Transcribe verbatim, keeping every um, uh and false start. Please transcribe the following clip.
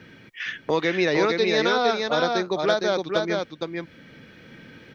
Como que mira, yo no tenía nada, ahora tengo plata, tú también.